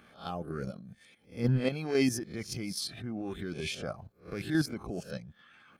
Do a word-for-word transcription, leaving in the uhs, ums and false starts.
algorithm. In many ways, it dictates who will hear this show. But here's the cool thing.